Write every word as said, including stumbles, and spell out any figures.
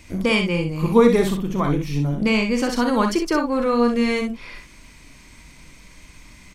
네네네. 그거에 대해서도 좀 알려주시나요? 네, 그래서 저는 원칙적으로는